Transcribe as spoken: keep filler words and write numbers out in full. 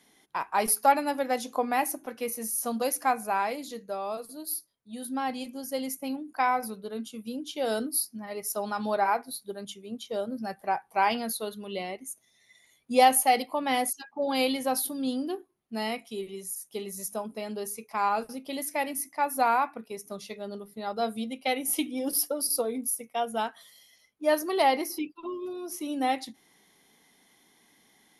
A, a história, na verdade, começa porque esses são dois casais de idosos e os maridos, eles têm um caso durante vinte anos, né? Eles são namorados durante vinte anos, né? Tra- traem as suas mulheres. E a série começa com eles assumindo, né, que eles, que eles estão tendo esse caso e que eles querem se casar, porque estão chegando no final da vida e querem seguir o seu sonho de se casar. E as mulheres ficam assim, né, tipo,